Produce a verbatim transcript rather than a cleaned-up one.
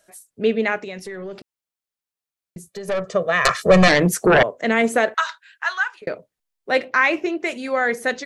maybe not the answer you're looking for. Deserve to laugh when they're in school. And I said, oh, I love you. Like, I think that you are such a